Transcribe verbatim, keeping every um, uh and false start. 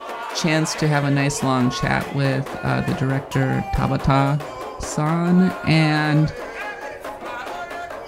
chance to have a nice long chat with uh, the director Tabata-san, and